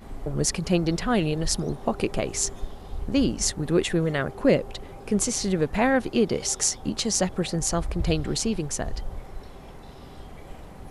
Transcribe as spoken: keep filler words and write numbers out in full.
was contained entirely in a small pocket case. These, with which we were now equipped, consisted of a pair of ear discs, each a separate and self-contained receiving set.